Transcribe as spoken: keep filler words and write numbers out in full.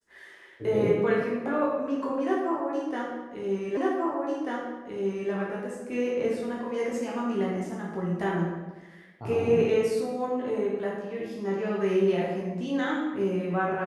Eh, por ejemplo, mi comida favorita, eh, la comida favorita, eh, la verdad es que es una comida que se llama milanesa napolitana, Ajá. que es un, eh, platillo originario de Argentina, eh, barra